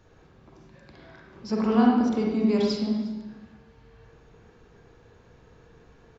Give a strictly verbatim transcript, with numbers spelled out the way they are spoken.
загружаем последнюю версию